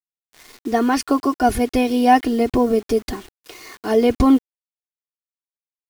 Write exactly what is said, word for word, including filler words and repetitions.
Damaskoko kafetegiak lepo beteta. Alepon